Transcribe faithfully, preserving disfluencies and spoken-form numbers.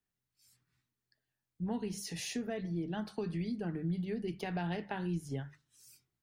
Maurice Chevalier l'introduit dans le milieu des cabarets parisiens.